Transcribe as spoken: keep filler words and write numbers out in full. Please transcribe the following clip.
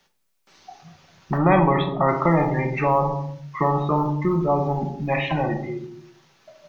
Members are currently drawn from some two dozen nationalities.